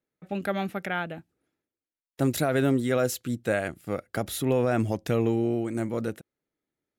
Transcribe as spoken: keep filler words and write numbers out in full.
Japonka mám fakt ráda. Tam třeba v jednom díle spíte v kapsulovém hotelu nebo jdete